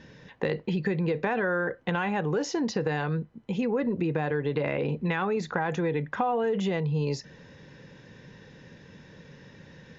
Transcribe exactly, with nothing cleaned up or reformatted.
that he couldn't get better, and I had listened to them, he wouldn't be better today. Now he's graduated college and he's